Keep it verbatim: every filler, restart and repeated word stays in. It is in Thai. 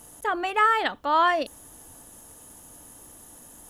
จำไม่ได้เหรอก้อย